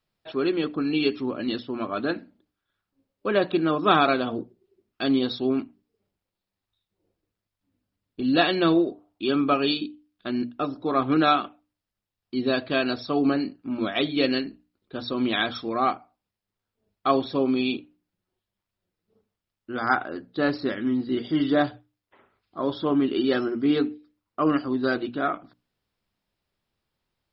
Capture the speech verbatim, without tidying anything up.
ولم يكن نيته أن يصوم غدا، ولكنه ظهر له أن يصوم، إلا أنه ينبغي أن أذكر هنا إذا كان صوما معينا كصوم عاشوراء أو صوم التاسع من ذي حجة أو صوم الأيام البيض أو نحو ذلك،